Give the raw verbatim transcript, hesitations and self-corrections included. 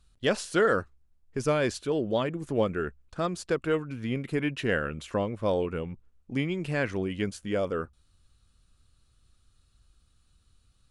"Yes, sir." His eyes still wide with wonder, Tom stepped over to the indicated chair and Strong followed him, leaning casually against the other.